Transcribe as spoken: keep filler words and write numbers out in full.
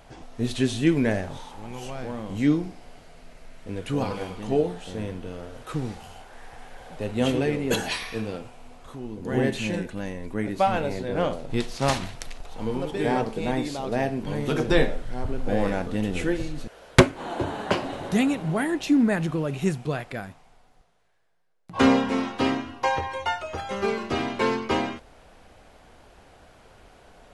It's just you now. You and the two of course, and uh, cool. That young lady in, in the cool red shirt clan, greatest hand, uh, hit something. Some of them guy with the nice Aladdin paint. Look up there. Born identity. Trees. Dang it! Why aren't you magical like his black guy?